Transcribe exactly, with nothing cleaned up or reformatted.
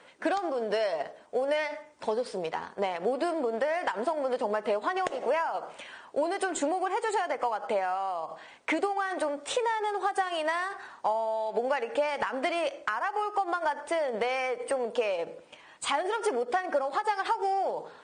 그런 분들 오늘 더 좋습니다. 네, 모든 분들, 남성분들 정말 대환영이고요. 오늘 좀 주목을 해주셔야 될 것 같아요. 그동안 좀 티나는 화장이나 어 뭔가 이렇게 남들이 알아볼 것만 같은 내 좀 이렇게 자연스럽지 못한 그런 화장을 하고